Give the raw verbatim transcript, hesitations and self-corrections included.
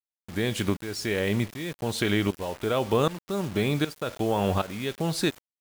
O presidente do T C E M T, conselheiro Walter Albano, também destacou a honraria concedida